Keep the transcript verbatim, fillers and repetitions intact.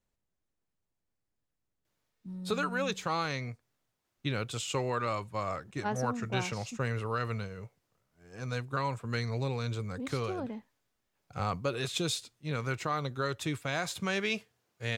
Mm. So they're really trying, you know, to sort of uh, get Faz more um traditional baixo. streams of revenue, and they've grown from being the little engine that Mistura. could. Uh, but it's just, you know, they're trying to grow too fast maybe. And